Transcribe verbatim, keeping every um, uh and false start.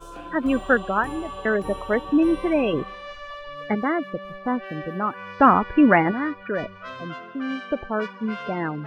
Have you forgotten that there is a christening today?" And as the procession did not stop, he ran after it and seized the parson's gown.